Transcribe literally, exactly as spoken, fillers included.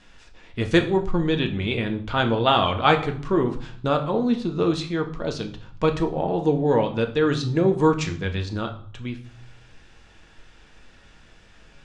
If it were permitted me, and time allowed, I could prove, not only to those here present, but to all the world, that there is no virtue that is not to be